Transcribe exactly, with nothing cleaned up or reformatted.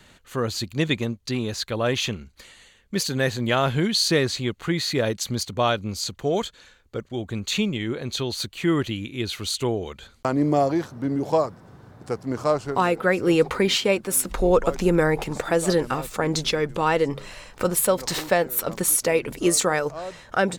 for a significant de-escalation. Mister Netanyahu says he appreciates Mister Biden's support, but will continue until security is restored. I greatly appreciate the support of the American president, our friend Joe Biden, for the self-defense of the State of Israel. I'm